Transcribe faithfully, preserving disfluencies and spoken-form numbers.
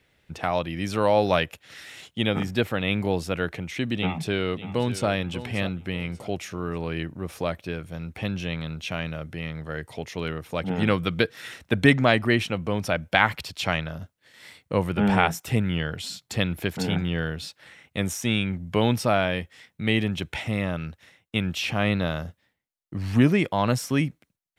mentality. These are all like, you know, these different angles that are contributing to bonsai in Japan being culturally reflective and penjing in China being very culturally reflective. Mm. You know, the the big migration of bonsai back to China over the mm. past ten years, ten, fifteen mm. years, and seeing bonsai made in Japan, in China, really honestly